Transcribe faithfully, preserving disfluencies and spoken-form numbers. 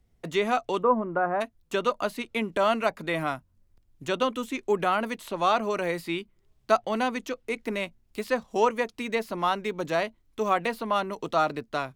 ਅਜਿਹਾ ਉਦੋਂ ਹੁੰਦਾ ਹੈ ਜਦੋਂ ਅਸੀਂ ਇੰਟਰਨ ਰੱਖਦੇ ਹਾਂ। ਜਦੋਂ ਤੁਸੀਂ ਉਡਾਣ ਵਿੱਚ ਸਵਾਰ ਹੋ ਰਹੇ ਸੀ ਤਾਂ ਉਨ੍ਹਾਂ ਵਿੱਚੋਂ ਇੱਕ ਨੇ ਕਿਸੇ ਹੋਰ ਵਿਅਕਤੀ ਦੇ ਸਮਾਨ ਦੀ ਬਜਾਏ ਤੁਹਾਡੇ ਸਮਾਨ ਨੂੰ ਉਤਾਰ ਦਿੱਤਾ।